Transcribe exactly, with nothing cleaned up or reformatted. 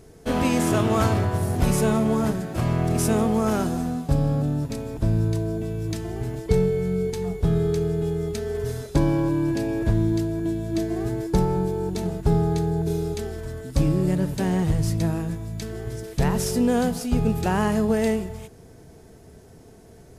Be someone, be someone, be someone. You got a fast car, fast enough so you can fly away.